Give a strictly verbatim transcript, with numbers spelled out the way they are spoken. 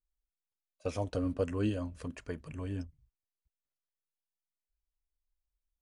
Sachant que t'as même pas de loyer, hein. Faut que tu payes pas de loyer.